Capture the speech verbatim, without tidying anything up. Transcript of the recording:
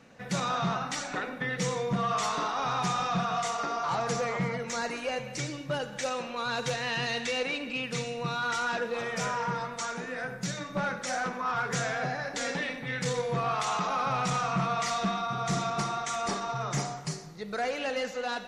அவர்கள் மரியத்தின் பக்கமாக நெருங்கிடுவார்கள். மரியத்தின் பக்கமாக நெருங்கிடுவார். ஜிப்ராயில் அலைஹிஸ்ஸலாத்து